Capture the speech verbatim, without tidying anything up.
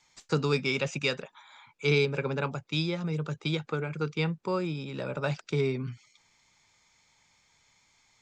Entonces tuve que ir a psiquiatra. Eh, me recomendaron pastillas, me dieron pastillas por harto tiempo y la verdad es que